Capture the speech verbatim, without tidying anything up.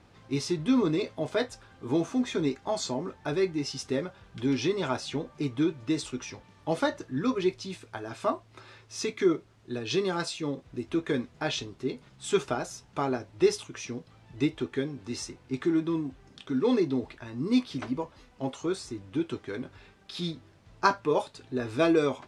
Et ces deux monnaies, en fait, vont fonctionner ensemble avec des systèmes de génération et de destruction. En fait, l'objectif à la fin, c'est que la génération des tokens H N T se fasse par la destruction des tokens D C. Et que l'on ait donc un équilibre entre ces deux tokens qui apportent la valeur